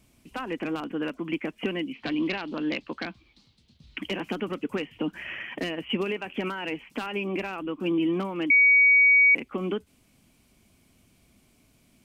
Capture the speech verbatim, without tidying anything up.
tale tra l'altro della pubblicazione di Stalingrado all'epoca era stato proprio questo, eh, si voleva chiamare Stalingrado, quindi il nome condotto